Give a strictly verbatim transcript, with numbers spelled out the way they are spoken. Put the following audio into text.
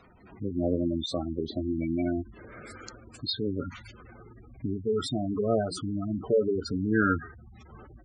Another one of them signs that's hanging now. This is a reverse on glass. When I unplug it, it's a mirror.